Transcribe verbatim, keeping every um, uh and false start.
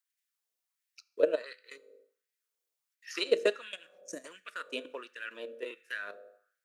Bueno, eh eh, sí, ese es como, o sea, es un pasatiempo literalmente, o sea